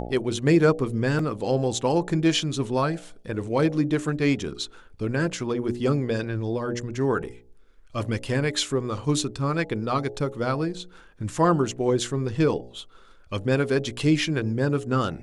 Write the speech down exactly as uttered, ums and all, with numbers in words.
It was made up of men of almost all conditions of life and of widely different ages, though naturally with young men in a large majority, of mechanics from the Housatonic and Naugatuck valleys, and farmers' boys from the hills, of men of education and men of none,